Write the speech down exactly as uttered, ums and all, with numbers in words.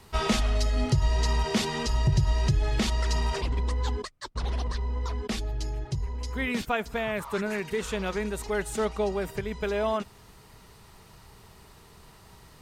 Greetings, Fight fans, to another edition of In the Squared Circle with Felipe Leon.